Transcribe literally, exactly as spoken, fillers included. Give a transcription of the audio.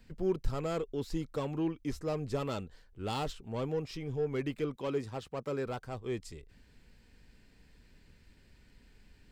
শ্রীপুর থানার ওসি কামরুল ইসলাম জানান, লাশ ময়মনসিংহ মেডিকেল কলেজ হাসপাতালে রাখা হয়েছে।